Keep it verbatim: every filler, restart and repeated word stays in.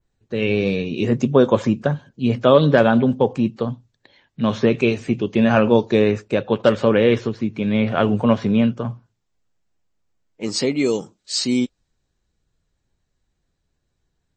este, y ese tipo de cositas, y he estado indagando un poquito. No sé que si tú tienes algo que, que acotar sobre eso, si tienes algún conocimiento. En serio, sí.